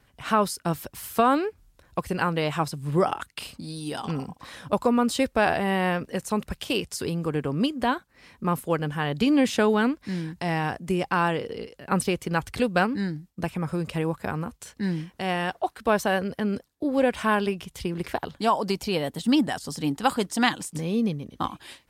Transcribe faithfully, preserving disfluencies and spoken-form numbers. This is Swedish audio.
House of Fun och den andra är House of Rock. Ja. Mm. Och om man köper eh, ett sånt paket så ingår det då middag. Man får den här dinnershowen. Mm. Eh, det är entré till nattklubben. Mm. Där kan man sjunga karaoke och annat. Mm. Eh, och bara så här en, en oerhört härlig, trevlig kväll. Ja, och det är tre rätters middag så det inte var skit som helst. Nej, nej, nej. nej. Ja.